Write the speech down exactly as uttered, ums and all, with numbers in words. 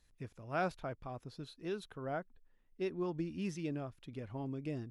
If the last hypothesis is correct, it will be easy enough to get home again.